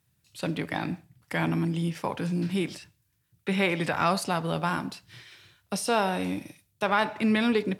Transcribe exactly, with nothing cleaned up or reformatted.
som det jo gerne gør, når man lige får det sådan helt behageligt og afslappet og varmt. Og så, øh, der var en mellemliggende